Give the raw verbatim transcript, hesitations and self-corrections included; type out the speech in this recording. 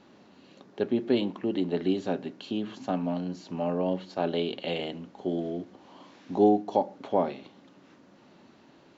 the people included in the list are the Keith Simmons, Maarof Salleh and Goh Goh Koh Pui